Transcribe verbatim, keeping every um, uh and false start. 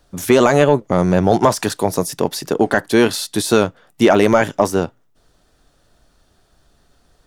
veel langer ook uh, met mondmaskers constant zitten opzitten. Ook acteurs tussen die alleen maar als de